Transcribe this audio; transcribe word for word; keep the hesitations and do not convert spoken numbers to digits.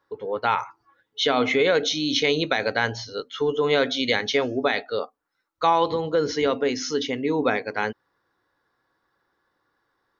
有多大？小学要记一千一百个单词，初中要记两千五百个，高中更是要背四千六百个单词。